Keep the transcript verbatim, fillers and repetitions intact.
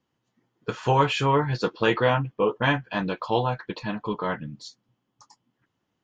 The foreshore has a playground, boat ramp and the Colac Botanical Gardens.